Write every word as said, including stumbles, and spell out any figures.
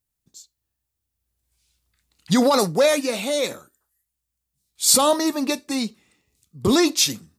You want to wear your hair. Some even get the bleaching